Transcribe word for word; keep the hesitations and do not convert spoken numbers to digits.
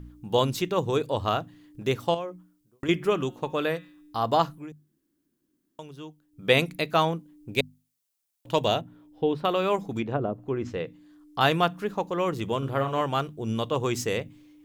বঞ্চিত হৈ অহা দেশৰ দৰিদ্ৰ লোকসকলে আৱাসগৃহ, সংযোগ, বেংক একাউণ্ট, গেছ অথবা শৌচালয়ৰ সুবিধা লাভ কৰিছে। আই মাতৃসকলৰ জীৱন ধাৰণৰ মান উন্নত হৈছে।